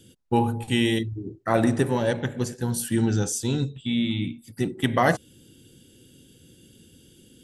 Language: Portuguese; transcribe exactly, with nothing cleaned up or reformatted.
Porque ali teve uma época que você tem uns filmes assim que, que, tem- que bate